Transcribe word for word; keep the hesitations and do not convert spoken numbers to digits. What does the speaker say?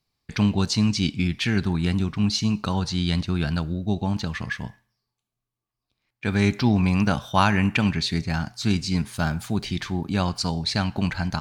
中国经济与制度研究中心高级研究员的吴国光教授说，这位著名的华人政治学家最近反复提出要走向共产党，